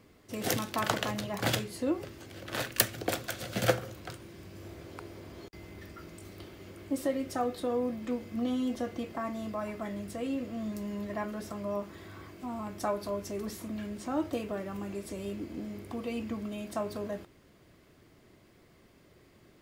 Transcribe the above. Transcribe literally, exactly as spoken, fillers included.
यसमा तातो पानी राख्दै छु। यसरी चाउचाउ डुब्ने जति पानी भयो भने चाहिँ राम्रोसँग चाउचाउ चाहिँ उसिनिन्छ। त्यही भएर मैले चाहिँ पुरै डुब्ने चाउचाउलाई